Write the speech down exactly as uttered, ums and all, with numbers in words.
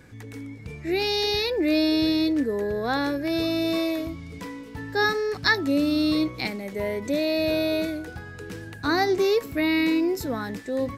Rain, rain, go away. Come again another day. All the friends want to